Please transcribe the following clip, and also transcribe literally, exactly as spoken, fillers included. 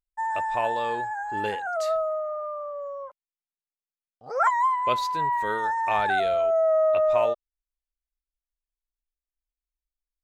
Apollo Lit. Bustin' Fur Audio. Apollo